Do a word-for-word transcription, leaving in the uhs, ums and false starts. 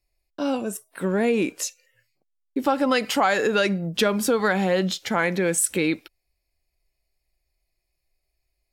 Oh, it was great. He fucking like try like jumps over a hedge trying to escape.